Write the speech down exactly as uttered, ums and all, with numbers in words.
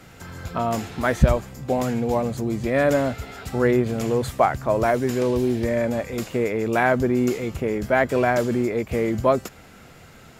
Um, myself, born in New Orleans, Louisiana, raised in a little spot called Labadeville, Louisiana, aka Labadie, aka Back of Labadie, aka Buck